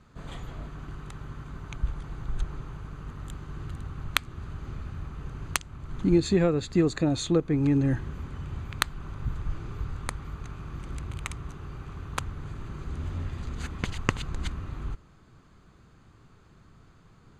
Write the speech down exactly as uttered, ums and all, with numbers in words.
You can see how the steel's kind of slipping in there.